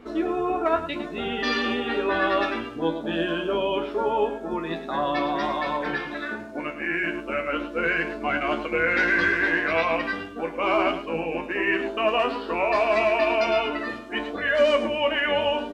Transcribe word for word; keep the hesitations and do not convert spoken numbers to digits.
Juratic ziua, muss figlio sciuculitaus. Un vitem estex mein Atleia, un verso vista lasciaus, vis priagunius